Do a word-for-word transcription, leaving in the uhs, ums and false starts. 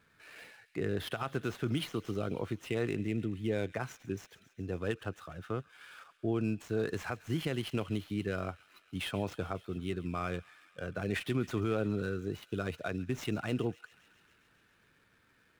äh, startet es für mich sozusagen offiziell, indem du hier Gast bist in der Weltplatzreife. Und äh, es hat sicherlich noch nicht jeder die Chance gehabt und jedem Mal äh, deine Stimme zu hören, äh, sich vielleicht ein bisschen Eindruck